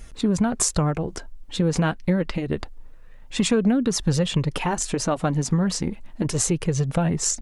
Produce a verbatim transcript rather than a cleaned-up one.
She was not startled. She was not irritated. She showed no disposition to cast herself on his mercy and to seek his advice.